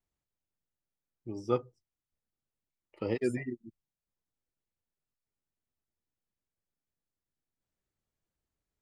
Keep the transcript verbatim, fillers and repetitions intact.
بالظبط. فهي دي.